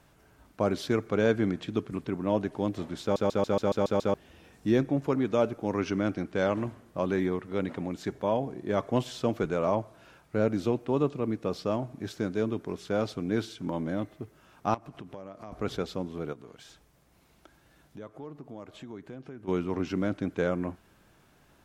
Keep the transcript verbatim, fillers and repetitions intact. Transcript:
parecer prévio emitido pelo Tribunal de Contas do Estado e em conformidade com o regimento interno, a Lei Orgânica Municipal e a Constituição Federal, realizou toda a tramitação, estendendo o processo, neste momento, apto para a apreciação dos vereadores. De acordo com o artigo oitenta e dois do regimento interno,